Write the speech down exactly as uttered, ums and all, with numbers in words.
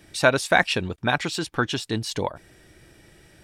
satisfaction with mattresses purchased in-store.